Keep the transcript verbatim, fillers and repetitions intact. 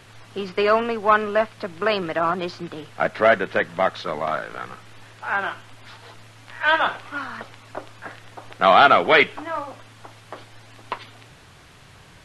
He's the only one left to blame it on, isn't he? I tried to take Box alive, Anna. Anna. Anna! Rod. No, Anna, wait. No.